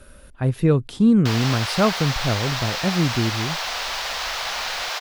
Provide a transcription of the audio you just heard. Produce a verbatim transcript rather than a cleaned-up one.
I feel keenly myself impelled by every duty